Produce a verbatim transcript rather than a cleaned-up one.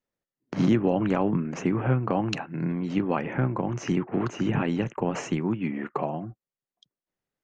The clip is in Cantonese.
以往有唔少香港人誤以為香港自古只係一個小漁港